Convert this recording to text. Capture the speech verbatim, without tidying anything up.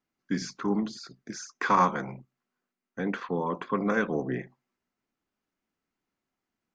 Bistums ist Karen, ein Vorort von Nairobi.